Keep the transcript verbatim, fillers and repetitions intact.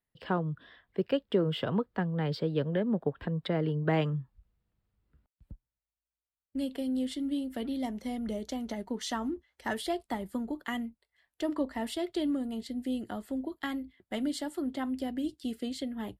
không, vì các trường sợ mức tăng này sẽ dẫn đến một cuộc thanh tra liên bang. Ngày càng nhiều sinh viên phải đi làm thêm để trang trải cuộc sống, khảo sát tại Vương quốc Anh. Trong cuộc khảo sát trên mười nghìn sinh viên ở Vương quốc Anh, bảy mươi sáu phần trăm cho biết chi phí sinh hoạt